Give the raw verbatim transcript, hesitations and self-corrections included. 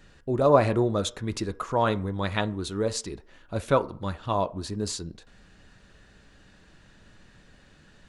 Although I had almost committed a crime when my hand was arrested, I felt that my heart was innocent.